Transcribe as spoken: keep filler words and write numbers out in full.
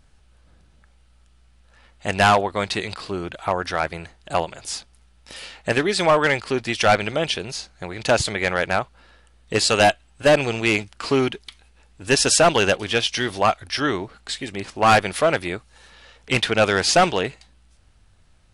And now we're going to include our driving elements. And the reason why we're going to include these driving dimensions, and we can test them again right now, is so that then when we include this assembly that we just drew, drew excuse me, live in front of you into another assembly,